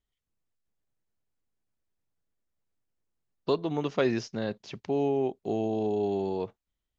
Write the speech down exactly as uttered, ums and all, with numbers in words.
Todo mundo faz isso, né? Tipo o